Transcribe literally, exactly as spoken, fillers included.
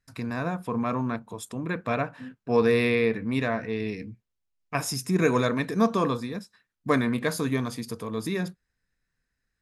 que nada, formar una costumbre para poder, mira, eh, asistir regularmente, no todos los días. Bueno, en mi caso yo no asisto todos los días,